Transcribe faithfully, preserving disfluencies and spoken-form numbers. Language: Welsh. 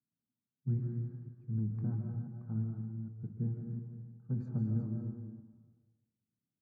Wych Jamaica, Cai a Prydain croeshoelio.